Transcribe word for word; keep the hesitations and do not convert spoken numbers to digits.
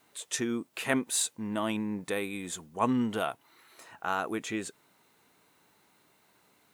to Kemp's Nine Days Wonder, uh, which is